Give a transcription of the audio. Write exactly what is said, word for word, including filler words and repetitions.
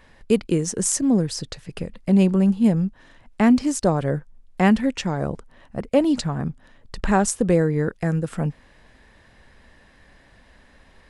It is a similar certificate, enabling him and his daughter and her child at any time to pass the barrier and the front.